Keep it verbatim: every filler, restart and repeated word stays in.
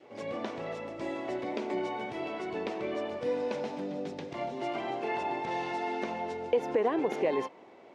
Esperamos que al